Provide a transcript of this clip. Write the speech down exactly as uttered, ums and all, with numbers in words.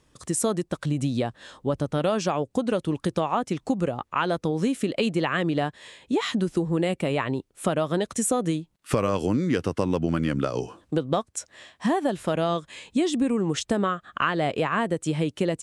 الاقتصاد التقليدية وتتراجع قدرة القطاعات الكبرى على توظيف الأيدي العاملة، يحدث هناك يعني فراغ اقتصادي. فراغ يتطلب من يملأه. بالضبط. هذا الفراغ يجبر المجتمع على إعادة هيكلة